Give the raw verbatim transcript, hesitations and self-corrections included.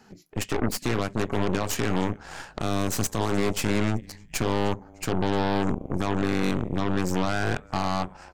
ešte uctievať niekoho ďalšieho sa stalo niečím, čo, čo bolo veľmi, veľmi zlé a